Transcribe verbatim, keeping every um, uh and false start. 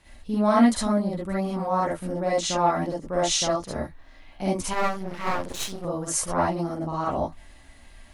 He wanted Tonya to bring him water from the red jar under the brush shelter and tell him how the Chivo was thriving on the bottle.